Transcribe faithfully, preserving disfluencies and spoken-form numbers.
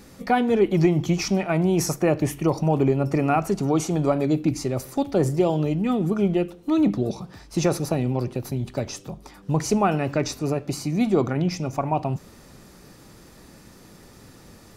Камеры идентичны, они состоят из трех модулей на тринадцать, восемь и два мегапикселя. Фото, сделанные днем, выглядят, ну, неплохо. Сейчас вы сами можете оценить качество. Максимальное качество записи видео ограничено форматом